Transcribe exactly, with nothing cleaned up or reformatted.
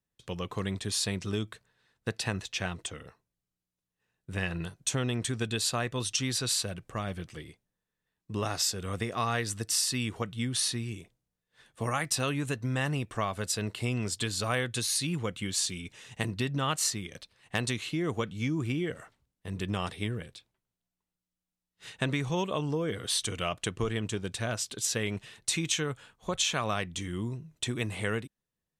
according to Saint Luke, the tenth chapter. Then, turning to the disciples, Jesus said privately, "Blessed are the eyes that see what you see. For I tell you that many prophets and kings desired to see what you see, and did not see it, and to hear what you hear, and did not hear it." And behold, a lawyer stood up to put him to the test, saying, "Teacher, what shall I do to inherit?"